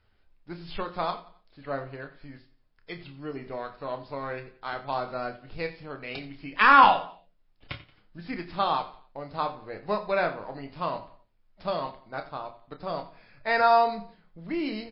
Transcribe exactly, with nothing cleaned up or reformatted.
This is Short Top. She's right over here. She's. It's really dark, so I'm sorry. I apologize. We can't see her name. We see. Ow! We see the top on top of it. But whatever. I mean, Tomp. Tomp. Not top, but Tomp. And, um, we